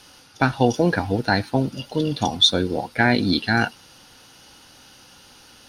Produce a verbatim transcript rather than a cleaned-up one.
八號風球好大風，觀塘瑞和街依家